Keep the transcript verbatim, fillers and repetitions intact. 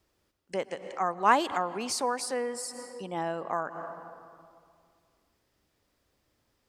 that, that our light, our resources, you know, our